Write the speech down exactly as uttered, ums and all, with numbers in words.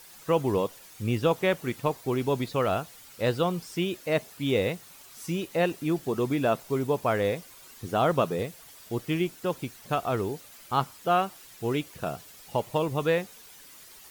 ক্ষেত্ৰবোৰত নিজকে পৃথক কৰিব বিচৰা এজন চি এফ পিয়ে চি এল ইউ পদবী লাভ কৰিব পাৰে, যাৰ বাবে অতিৰিক্ত শিক্ষা আৰু আঠটা পৰীক্ষা সফলভাৱে